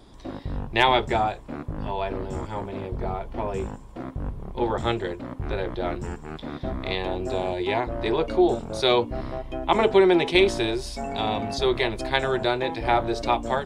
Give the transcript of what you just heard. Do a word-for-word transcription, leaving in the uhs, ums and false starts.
Now I've got, oh, I don't know how many I've got, probably over a hundred that I've done. And uh, yeah, they look cool. So I'm gonna put them in the cases. Um, so again, it's kind of redundant to have this top part,